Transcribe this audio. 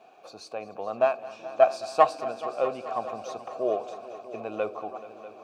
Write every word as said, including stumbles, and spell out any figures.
sustainable, and that, that sustenance will only come from support in the local